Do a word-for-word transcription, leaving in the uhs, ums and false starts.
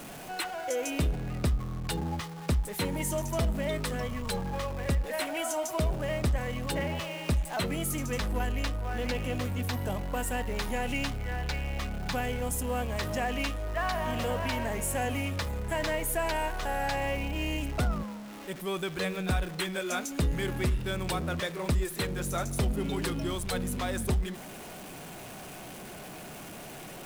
Hey, me feel me so far when are you? Me feel me so far when are you? Hey, I be si we kwali, me make me difuka pasa de yali. Buy your swang and jolly, you know be nice ali, and nice I. Ik wilde brengen naar het binnenland. Meer weten, want haar background die is interessant. Zoveel mooie girls, maar die smile is ook niet.